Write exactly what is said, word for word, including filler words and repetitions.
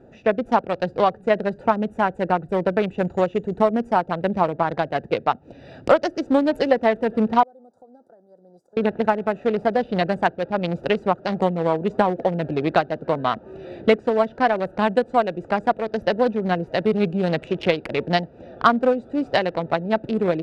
შრებით საპროტესტო აქცია დღეს თვრამეტ საათზე გაგრძელდება იმ შემთხვევაში თუ თორმეტ საათამდე მთავრობა არ გადადგება. პროტესტის მონაწილეთა ერთ-ერთი მთავარი მოთხოვნა პრემიერ-მინისტრი ირაკლი ღარიბაშვილისა და შინაგან საქმეთა მინისტრის ვახტანგ გონოვაურის დაუყოვნებლივი გადადგომა. ლექსო ლაშქარავას გარდაცვალების გასაპროტესტებლად ჟურნალისტები რეგიონებში შეიკრიბნენ. ამ დროისთვის ტელეკომპანია პირველი